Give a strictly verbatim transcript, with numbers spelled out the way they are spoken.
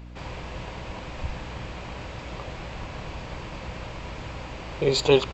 He stays